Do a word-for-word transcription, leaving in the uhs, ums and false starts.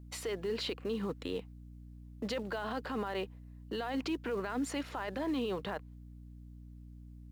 سے دل شکنی ہوتی ہے جب گاہک ہمارے لائلٹی پروگرام سے فائدہ نہیں اٹھاتے۔